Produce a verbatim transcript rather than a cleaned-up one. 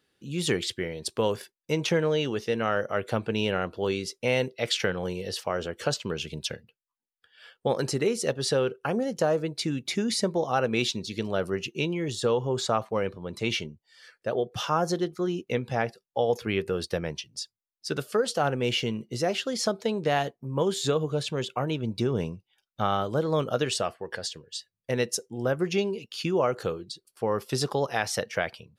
user experience, both internally within our, our company and our employees and externally as far as our customers are concerned. Well, in today's episode, I'm going to dive into two simple automations you can leverage in your Zoho software implementation that will positively impact all three of those dimensions. So the first automation is actually something that most Zoho customers aren't even doing, uh, let alone other software customers. And it's leveraging Q R codes for physical asset tracking.